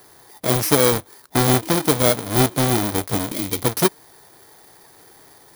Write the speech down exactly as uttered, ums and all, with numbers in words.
And so when we think about weeping in the, in the book,